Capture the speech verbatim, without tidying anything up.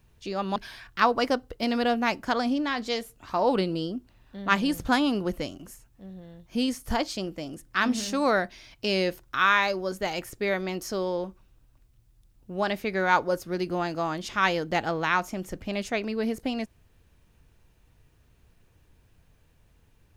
I would wake up in the middle of the night cuddling. He's not just holding me. Mm-hmm. Like, he's playing with things. Mm-hmm. He's touching things. I'm mm-hmm. sure if I was that experimental, want to figure out what's really going on child that allows him to penetrate me with his penis,